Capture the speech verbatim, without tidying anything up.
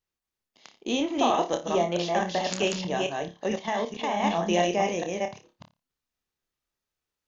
Un ffordd o ddilyn y bergeiniau oedd hel cech oddi ar ei gyrru.